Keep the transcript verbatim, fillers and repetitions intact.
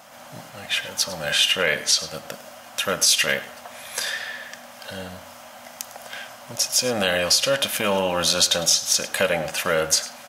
Make sure it's on there straight so that the thread's straight. And once it's in there, you'll start to feel a little resistance. It's cutting the threads.